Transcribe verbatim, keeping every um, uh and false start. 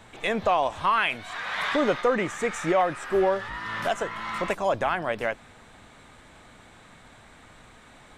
Enthal Hines for the thirty-six yard score. That's a, what they call a dime right there.